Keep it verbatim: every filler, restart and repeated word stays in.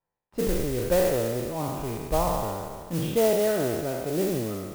Typically a bedroom is en suite bar and shared areas like the living room.